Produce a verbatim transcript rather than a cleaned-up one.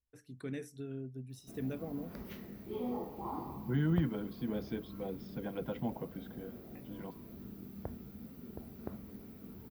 Parce qu'ils connaissent de, de, du système d'avant, non? Oui, oui, bah, aussi, bah, c'est, bah, ça vient de l'attachement, quoi, plus que du lance.